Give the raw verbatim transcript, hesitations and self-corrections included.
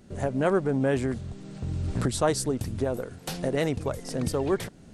have never been measured precisely together at any place, and so we're